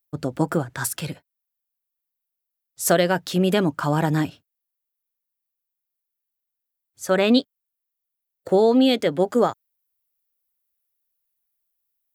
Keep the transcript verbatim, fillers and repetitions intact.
と僕は助ける。それが君でも変わらない。それに、こう見えて僕は